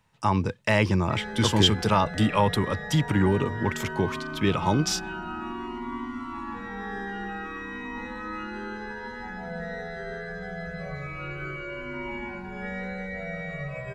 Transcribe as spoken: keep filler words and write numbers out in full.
aan de eigenaar. Dus okay. van zodra die auto uit die periode wordt verkocht, tweedehands,